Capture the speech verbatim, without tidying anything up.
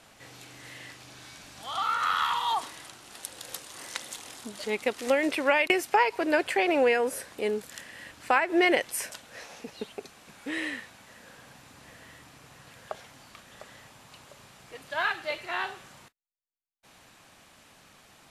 Jacob learned to ride his bike with no training wheels in five minutes. Good job, Jacob.